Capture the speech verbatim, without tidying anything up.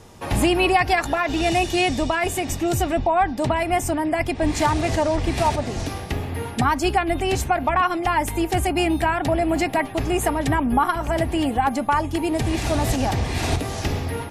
जी media के अखबार DNA की दुबई से एक्सक्लूसिव रिपोर्ट। दुबई में सुनंदा की पंचानवे करोड़ की प्रॉपर्टी। मांझी का नीतीश पर बड़ा हमला, इस्तीफे से भी इनकार, बोले मुझे कठपुतली समझना महागलती। राज्यपाल की भी नीतीश को नसीहत।